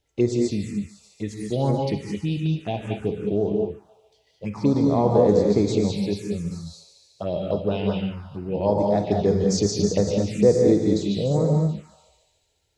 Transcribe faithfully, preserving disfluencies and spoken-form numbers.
is to is formed to keep Africa forward, including all the educational systems uh, around the world, all the academic systems. As he said, it is formed